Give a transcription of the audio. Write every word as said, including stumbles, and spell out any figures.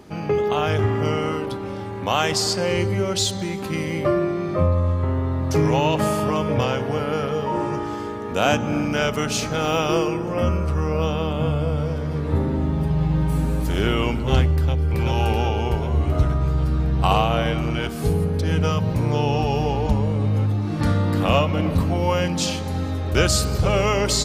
I heard my Savior speaking, draw from my well that never shall run dry. Fill my cup, Lord, I lift it up, Lord. Come and quench this thirst